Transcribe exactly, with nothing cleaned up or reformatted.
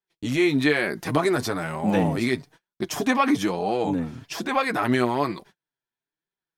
이게 이제 대박이 났잖아요. 네. 이게 초대박이죠. 네. 초대박이 나면